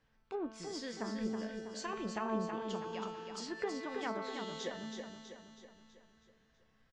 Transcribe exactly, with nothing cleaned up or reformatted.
不只是商品的，商品当然也重要，只是更重要的是人。